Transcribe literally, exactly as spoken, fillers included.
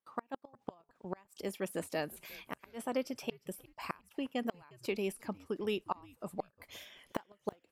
incredible book, Rest is Resistance. And I decided to take this past weekend, the last two days, completely off of work. That looked like